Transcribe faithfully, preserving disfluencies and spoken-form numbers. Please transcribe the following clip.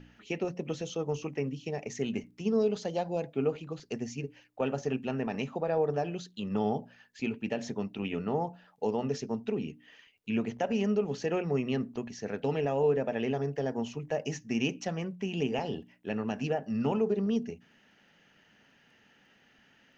El objeto de este proceso de consulta indígena es el destino de los hallazgos arqueológicos, es decir, cuál va a ser el plan de manejo para abordarlos y no si el hospital se construye o no, o dónde se construye. Y lo que está pidiendo el vocero del movimiento, que se retome la obra paralelamente a la consulta, es derechamente ilegal. La normativa no lo permite.